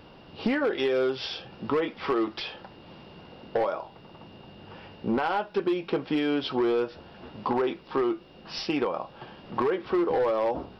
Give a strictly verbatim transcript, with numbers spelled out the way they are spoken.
Here is grapefruit oil, not to be confused with grapefruit seed oil. Grapefruit oil